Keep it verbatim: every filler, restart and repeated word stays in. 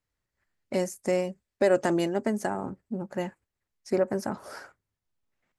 Este, pero también lo he pensado, no crea. Sí lo he pensado.